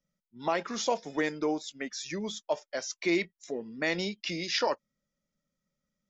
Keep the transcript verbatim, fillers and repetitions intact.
Microsoft Windows makes use of Escape for many key shortcuts.